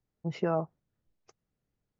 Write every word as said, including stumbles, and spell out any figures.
我需要